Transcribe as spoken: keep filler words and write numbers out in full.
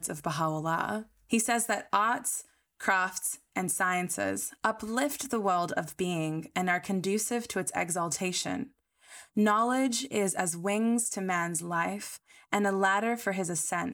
of Baha'u'llah. He says that arts, crafts, and sciences uplift the world of being and are conducive to its exaltation. Knowledge is as wings to man's life and a ladder for his ascent.